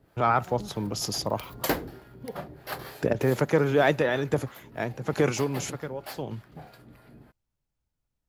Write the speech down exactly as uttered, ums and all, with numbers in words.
مش عارف واتسون بس الصراحه. انت فاكر انت يعني انت ف... يعني انت فاكر جون مش فاكر واتسون.